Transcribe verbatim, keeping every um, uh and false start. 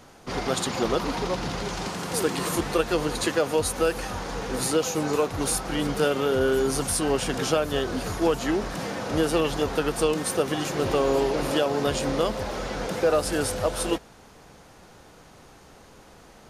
piętnaście kilometrów chyba. Z takich food truckowych ciekawostek w zeszłym roku Sprinter zepsuło się grzanie i chłodził. Niezależnie od tego, co ustawiliśmy, to wiało na zimno. Teraz jest absolutnie